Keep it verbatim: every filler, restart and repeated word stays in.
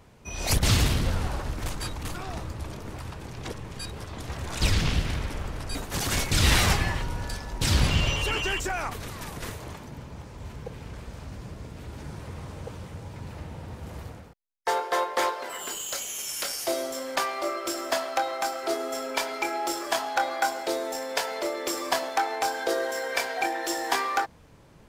Out!